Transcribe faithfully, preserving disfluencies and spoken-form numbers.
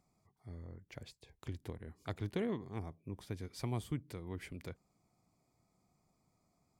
э, часть, клитория. А клитория, а, ну, кстати, сама суть-то, в общем-то,